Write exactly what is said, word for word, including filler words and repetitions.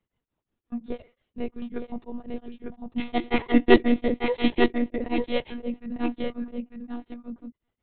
Ok. Dès que je le prends pour moi, dès que je le prends pour moi. Ok, écoute, merci beaucoup.